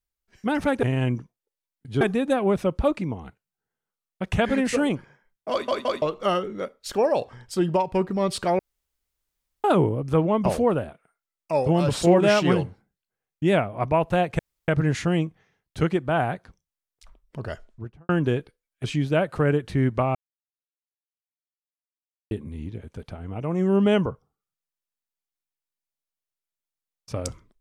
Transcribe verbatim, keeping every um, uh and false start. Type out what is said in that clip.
Matter of fact, and just, I did that with a Pokemon. I kept it in shrink. Oh, oh, oh uh, Squirrel. So you bought Pokemon Scholar? No, the one before oh. that. Oh, the one uh, before that one. Yeah, I bought that, kept it in shrink, took it back. Okay. Returned it. Just used that credit to buy. Didn't need at the time. I don't even remember. So